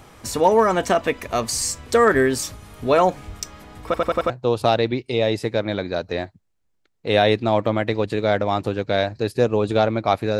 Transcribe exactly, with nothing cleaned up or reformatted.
So while we're on the topic of starters, well, तो सारे भी एआई से करने लग जाते हैं। एआई इतना ऑटोमेटिक हो चुका है, एडवांस हो चुका है, तो इसलिए रोजगार में काफी ज्यादा